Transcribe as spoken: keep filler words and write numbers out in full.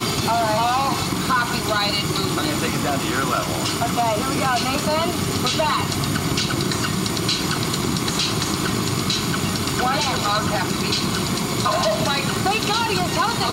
All right. All copyrighted movies. I'm going to take it down to your level. Okay, here we go. Nathan, we're back. Why do your mouth have to be... Oh, my... Thank God he has health